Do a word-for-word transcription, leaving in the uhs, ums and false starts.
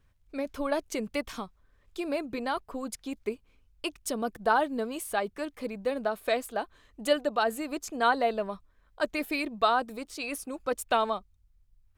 ਮੈਂ ਥੋੜ੍ਹਾ ਚਿੰਤਤ ਹਾਂ ਕੀ ਮੈਂ ਬਿਨਾਂ ਖੋਜ ਕੀਤੇ ਇੱਕ ਚਮਕਦਾਰ ਨਵੀਂ ਸਾਈਕਲ ਖ਼ਰੀਦਣ ਦਾ ਫੈਸਲਾ ਜਲਦਬਾਜ਼ੀ ਵਿੱਚ ਨਾ ਲੈ ਲਵਾਂ ਅਤੇ ਫਿਰ ਬਾਅਦ ਵਿੱਚ ਇਸ ਨੂੰ ਪਛਤਾਵਾ।